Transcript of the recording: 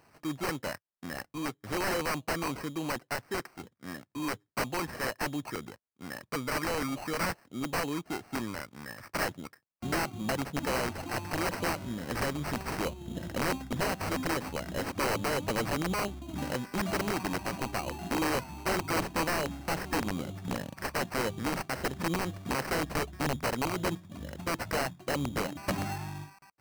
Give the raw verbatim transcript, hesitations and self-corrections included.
студента и желаю вам поменьше думать о сексе и побольше об учебе. Поздравляю еще раз и балуйте сильно. С праздник. Да, Борис Николаевич, от кресла зависит все. Вот я все кресло, что до этого занимал, в интернете покупал. И только успевал постыдно. Кстати, весь ассортимент на сайте интернет точка эм дэ.